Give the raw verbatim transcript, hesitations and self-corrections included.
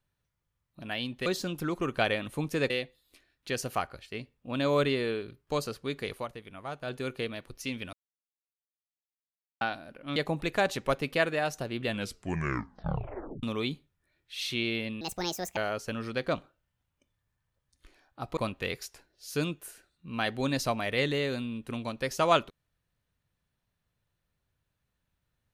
înainte. Păi sunt lucruri care în funcție de ce să facă, știi? Uneori poți să spui că e foarte vinovat, alteori că e mai puțin vinovat. E complicat și poate chiar de asta Biblia ne spune lui și ne spune Iisus că să nu judecăm. Apoi, context, sunt mai bune sau mai rele într-un context sau altul.